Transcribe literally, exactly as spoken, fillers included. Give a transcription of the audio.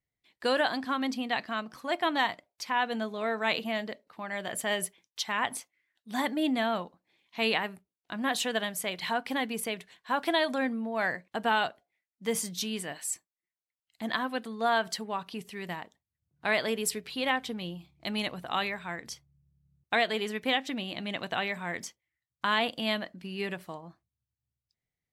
Go to uncommon teen dot com, click on that tab in the lower right-hand corner that says chat. Let me know. Hey, I've, I'm not sure that I'm saved. How can I be saved? How can I learn more about this Jesus? And I would love to walk you through that. All right, ladies, repeat after me and mean it with all your heart. All right, ladies, repeat after me and mean it with all your heart. I am beautiful.